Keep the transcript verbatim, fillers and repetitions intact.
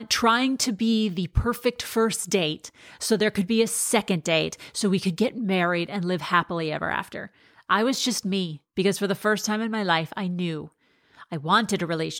trying to be the perfect first date so there could be a second date so we could get married and live happily ever after. I was just me because for the first time in my life, I knew I wanted a relationship.